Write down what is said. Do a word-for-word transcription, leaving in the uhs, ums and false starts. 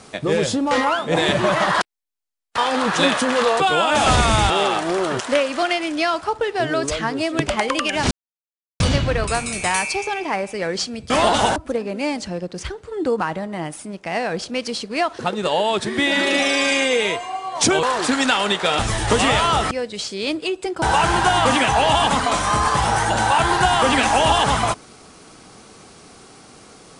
너무 네. 심하냐? 네. 아우, 좀 중요하다. 좋아요. 네, 이번에는요, 커플별로 장애물 달리기를 한번 해보려고 합니다. 최선을 다해서 열심히 뛰는 커플에게는 저희가 또 상품도 마련해놨으니까요. 열심히 해주시고요. 갑니다. 어, 준비! 춤! 어, 춤이 나오니까. 조심해. 아, 뛰어주신 일 등 커플. 빠릅니다! 조심해. 어! 빠릅니다! 조심해. 어!